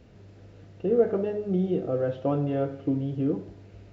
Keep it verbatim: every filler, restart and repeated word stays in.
can you recommend me a restaurant near Clunny Hill